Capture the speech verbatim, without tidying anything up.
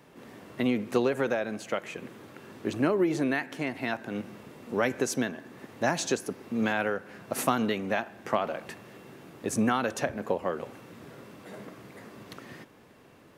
and you deliver that instruction. There's no reason that can't happen right this minute. That's just a matter of funding that product. It's not a technical hurdle.